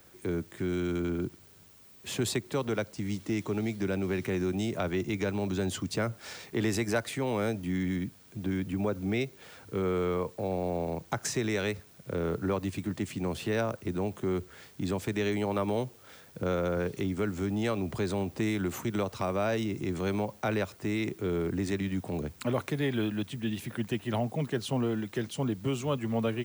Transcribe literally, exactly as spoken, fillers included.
euh, que ce secteur de l'activité économique de la Nouvelle-Calédonie avait également besoin de soutien. Et les exactions hein, du, de, du mois de mai euh, ont accéléré euh, leurs difficultés financières. Et donc, euh, ils ont fait des réunions en amont euh, et ils veulent venir nous présenter le fruit de leur travail et vraiment alerter euh, les élus du Congrès. Alors, quel est le, le type de difficultés qu'ils rencontrent ? Quels sont, le, quels sont les besoins du monde agricole ?